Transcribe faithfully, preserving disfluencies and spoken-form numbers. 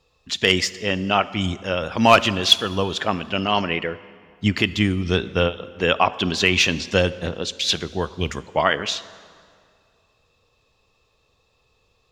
based and not be uh, homogeneous for lowest common denominator, you could do the, the, the optimizations that a specific workload requires.